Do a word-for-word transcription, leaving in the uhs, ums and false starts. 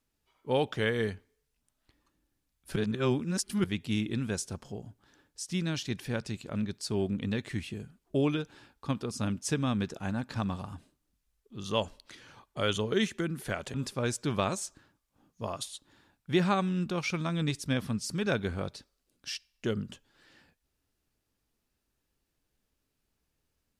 Okay. Für den Erlebnis W G in Westerpro. Stina steht fertig angezogen in der Küche. Ole kommt aus seinem Zimmer mit einer Kamera. So, also ich bin fertig. Und weißt du was? Was? Wir haben doch schon lange nichts mehr von Smilla gehört. Stimmt.